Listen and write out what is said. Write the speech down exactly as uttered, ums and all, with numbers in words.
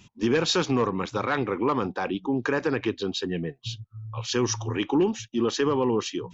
Diverses normes de rang reglamentari concreten aquests ensenyaments, els seus currículums i la seva avaluació.